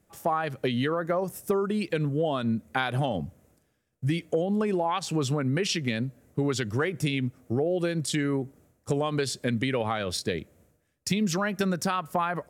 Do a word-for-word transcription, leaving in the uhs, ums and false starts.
five a year ago, thirty and one at home. The only loss was when Michigan, who was a great team, rolled into Columbus and beat Ohio State. Teams ranked in the top five